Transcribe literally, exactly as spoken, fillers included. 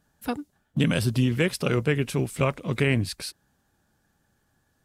for dem? Jamen altså, de vækster jo begge to flot organisk.